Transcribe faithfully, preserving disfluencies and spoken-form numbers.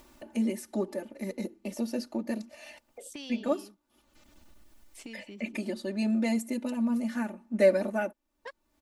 El scooter, eh, eh, esos scooters eléctricos, Sí, sí, sí, es que sí. yo soy bien bestia para manejar, de verdad.